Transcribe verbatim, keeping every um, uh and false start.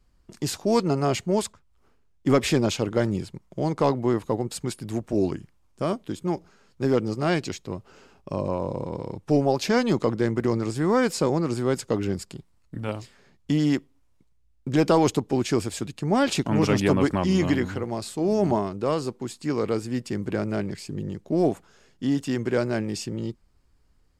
исходно наш мозг и вообще наш организм, он как бы в каком-то смысле двуполый. Да? То есть, ну, наверное, знаете, что э, по умолчанию, когда эмбрион развивается, он развивается как женский. Да. И для того, чтобы получился все-таки мальчик, нужно, чтобы Y-хромосома да. Да, запустила развитие эмбриональных семенников, и эти эмбриональные семенники